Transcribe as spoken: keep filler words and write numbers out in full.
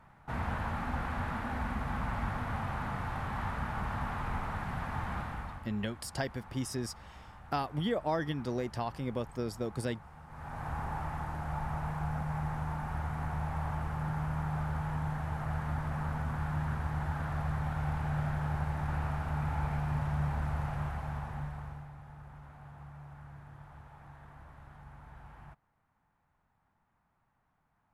and notes type of pieces. Uh, we are going to delay talking about those, though, because I...